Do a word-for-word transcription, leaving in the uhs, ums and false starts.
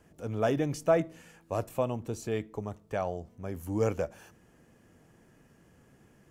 Inleidingstyd, wat van om te sê, kom ek tel my woorde.